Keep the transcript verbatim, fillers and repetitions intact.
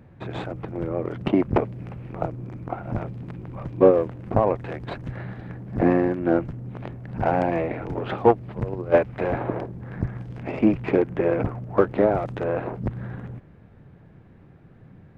This is something we ought to keep uh, uh, above politics. And uh, I was hopeful that uh, he could uh, work out uh,